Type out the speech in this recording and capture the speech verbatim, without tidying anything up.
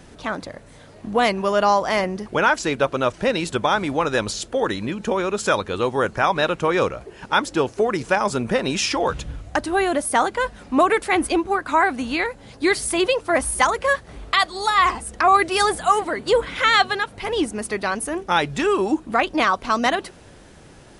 Counter. When will it all end? When I've saved up enough pennies to buy me one of them sporty new Toyota Celicas over at Palmetto Toyota. I'm still forty thousand pennies short. A Toyota Celica? Motor Trend's Import Car of the Year? You're saving for a Celica? At last! Our deal is over. You have enough pennies, Mister Johnson. I do? Right now, Palmetto...